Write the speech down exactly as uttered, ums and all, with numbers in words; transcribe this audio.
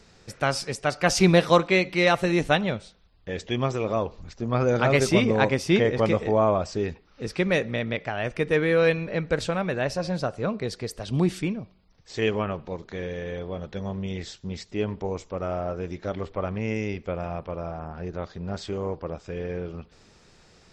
Estás, estás casi mejor que, que hace diez años. Estoy más delgado. Estoy más delgado ¿A que, que sí? cuando, ¿A que sí? que cuando que, jugaba, sí. Es que me, me, me, cada vez que te veo en, en persona me da esa sensación, que es que estás muy fino. Sí, bueno, porque bueno tengo mis, mis tiempos para dedicarlos para mí, para, para ir al gimnasio, para hacer